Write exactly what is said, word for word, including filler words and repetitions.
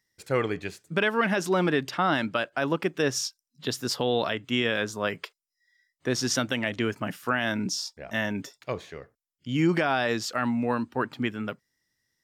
It's totally just... But everyone has limited time, but I look at this, just this whole idea as like, this is something I do with my friends. Yeah. And oh, sure. You guys are more important to me than the